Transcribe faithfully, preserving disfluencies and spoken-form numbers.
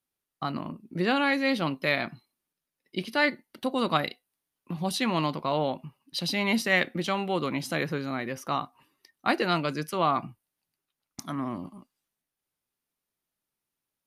あの、ビジュアライゼーションって、行きたいとことか、欲しいものとかを写真にしてビジョンボードにしたりするじゃないですか。あえてなんか実は、あの